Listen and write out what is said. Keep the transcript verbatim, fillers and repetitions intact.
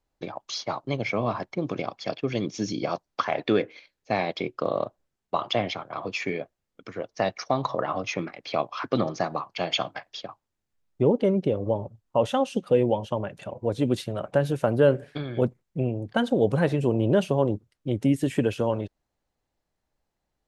了票，那个时候还订不了票，就是你自己要排队在这个网站上，然后去，不是在窗口，然后去买票，还不能在网站上买票。有点点忘了，好像是可以网上买票，我记不清了。但是反正我嗯嗯，但是我不太清楚，你那时候你你第一次去的时候，你